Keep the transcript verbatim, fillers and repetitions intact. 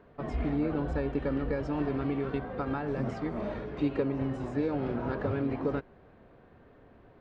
particulier, donc ça a été comme l'occasion de m'améliorer pas mal là-dessus. Puis comme il me disait, on a quand même des cours